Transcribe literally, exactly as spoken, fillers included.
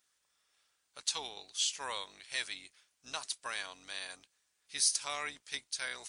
A tall, strong, heavy, nut-brown man, his tarry pigtail